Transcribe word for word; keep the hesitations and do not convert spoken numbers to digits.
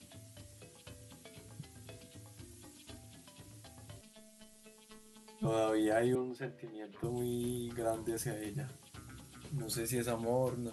Todavía hay un sentimiento muy grande hacia ella. No sé si es amor, no